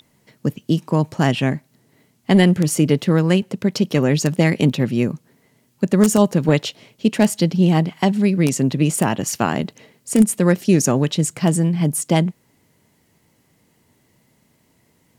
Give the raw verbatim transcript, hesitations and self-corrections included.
with equal pleasure, and then proceeded to relate the particulars of their interview, with the result of which he trusted he had every reason to be satisfied, since the refusal which his cousin had steadfastly